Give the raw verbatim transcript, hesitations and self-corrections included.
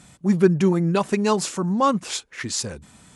"We've been doing nothing else for months," she said.